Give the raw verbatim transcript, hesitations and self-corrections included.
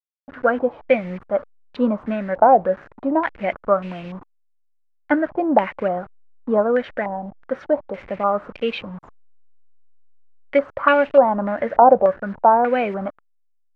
whitish fins that, genus name regardless, do not yet form wings, and the finback whale, yellowish-brown, the swiftest of all cetaceans. This powerful animal is audible from far away when it